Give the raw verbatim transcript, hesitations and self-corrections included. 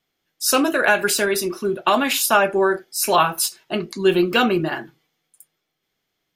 Some of their adversaries include Amish cyborg sloths and living gummy men.